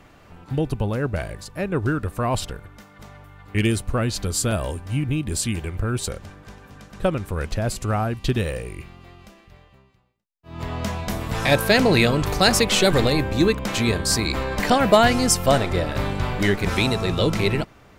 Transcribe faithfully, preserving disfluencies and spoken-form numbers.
multiple airbags, and a rear defroster. It is priced to sell. You need to see it in person. Come in for a test drive today. At family-owned Classic Chevrolet Buick G M C, car buying is fun again. We are conveniently located